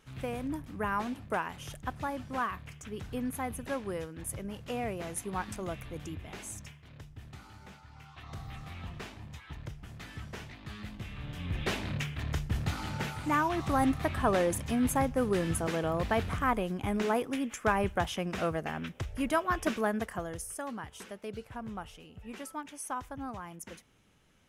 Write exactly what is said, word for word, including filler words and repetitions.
thin, round brush, apply black to the insides of the wounds in the areas you want to look the deepest. Now we blend the colors inside the wounds a little by patting and lightly dry brushing over them. You don't want to blend the colors so much that they become mushy. You just want to soften the lines between.